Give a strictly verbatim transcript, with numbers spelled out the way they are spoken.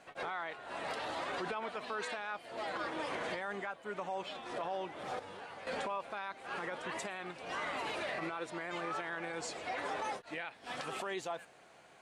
All right, we're done with the first half. Aaron got through the whole the whole twelve pack. I got through ten. I'm not as manly as Aaron is. Yeah, the phrase I've